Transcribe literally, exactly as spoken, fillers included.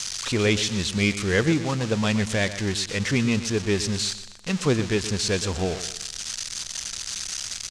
Calculation is made for every one of the minor factors entering into the business and for the business as a whole.